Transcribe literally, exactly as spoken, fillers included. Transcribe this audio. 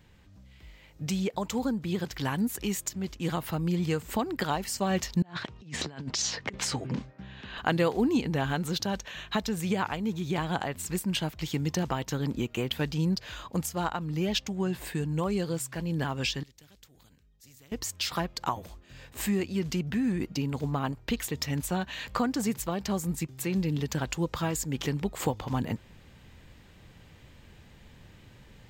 Die Autorin Berit Glanz ist mit ihrer Familie von Greifswald nach Island gezogen. An der Uni in der Hansestadt hatte sie ja einige Jahre als wissenschaftliche Mitarbeiterin ihr Geld verdient, und zwar am Lehrstuhl für neuere skandinavische Literaturen. Sie selbst schreibt auch. Für ihr Debüt, den Roman Pixeltänzer, konnte sie zweitausendsiebzehn den Literaturpreis Mecklenburg-Vorpommern entdecken.